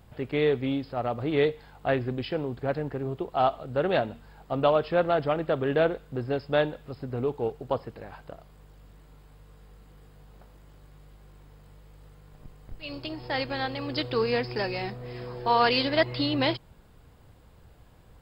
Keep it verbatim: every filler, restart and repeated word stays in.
કે વી સારાભાઈએ આ એક્ઝિબિશનનું ઉદ્ઘાટન કર્યું હતું। આ દરમિયાન અમદાવાદ શહેરના જાણીતા બિલ્ડર, બિઝનેસમેન, પ્રસિદ્ધ લોકો ઉપસ્થિત રહ્યા હતા। पेंटिंग सारी बनाने मुझे टू इयर्स लगे हैं और ये जो मेरा थीम है